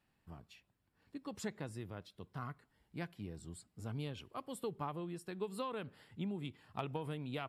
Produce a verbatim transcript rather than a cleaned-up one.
tylko przekazywać to tak, jak Jezus zamierzył. Apostoł Paweł jest tego wzorem i mówi, albowiem ja